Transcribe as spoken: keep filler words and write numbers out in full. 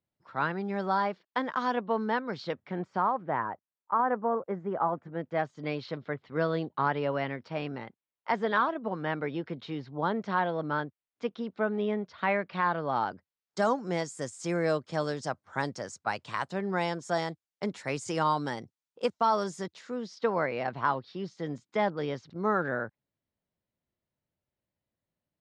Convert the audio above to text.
Crime in your life? An Audible membership can solve that. Audible is the ultimate destination for thrilling audio entertainment. As an Audible member, you can choose one title a month to keep from the entire catalog. Don't miss The Serial Killer's Apprentice by Katherine Ramsland and Tracy Ullman. It follows the true story of how Houston's deadliest murder